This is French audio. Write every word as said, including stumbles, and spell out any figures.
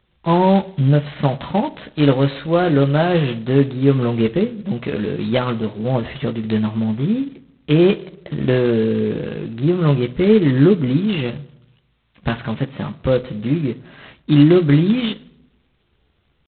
En neuf cent trente, il reçoit l'hommage de Guillaume Longuepée, donc le Jarl de Rouen, le futur duc de Normandie, et le Guillaume Longuepée l'oblige, parce qu'en fait c'est un pote d'Hugues, il l'oblige